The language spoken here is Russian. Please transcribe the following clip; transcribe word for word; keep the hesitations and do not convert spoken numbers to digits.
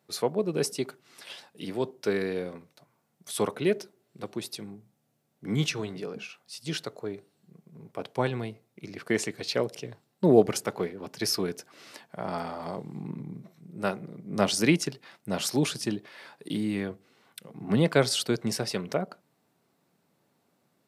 свободы достиг. И вот ты там, в сорок лет, допустим, ничего не делаешь. Сидишь такой под пальмой или в кресле качалки. Ну, образ такой вот рисует а, на, наш зритель, наш слушатель. И мне кажется, что это не совсем так.